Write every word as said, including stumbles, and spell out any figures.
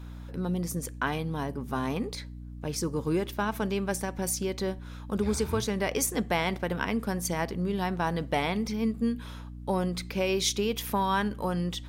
immer mindestens einmal geweint, weil ich so gerührt war von dem, was da passierte. Und du ja. musst dir vorstellen, da ist eine Band, bei dem einen Konzert in Mülheim war eine Band hinten und Kay steht vorn und